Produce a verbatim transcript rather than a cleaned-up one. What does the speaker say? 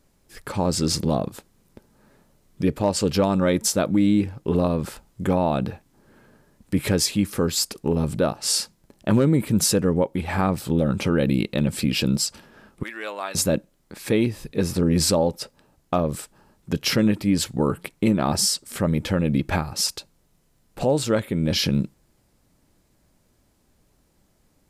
causes love. The Apostle John writes that we love God because he first loved us. And when we consider what we have learned already in Ephesians, we realize that faith is the result of the Trinity's work in us from eternity past. Paul's recognition